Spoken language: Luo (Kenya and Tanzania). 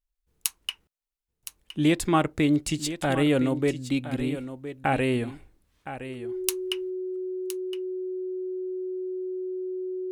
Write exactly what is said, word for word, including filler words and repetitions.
Liet mar piny tich ariyo nobed digri ariyo.